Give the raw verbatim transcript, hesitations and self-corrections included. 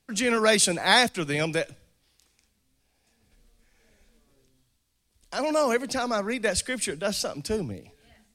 generation after them that, I don't know, every time I read that scripture, it does something to me.